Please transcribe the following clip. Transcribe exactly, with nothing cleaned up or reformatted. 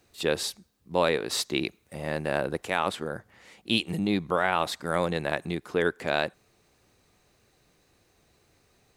just, boy, it was steep. And uh, the cows were eating the new browse growing in that new clear cut.